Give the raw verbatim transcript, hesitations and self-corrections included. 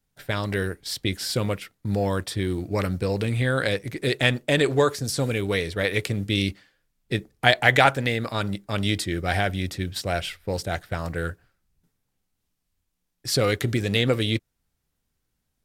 founder speaks so much more to what I'm building here. It, it, and, and it works in so many ways, right? It can be, it, I, I got the name on, on YouTube. I have YouTube slash full stack founder. So it could be the name of a YouTube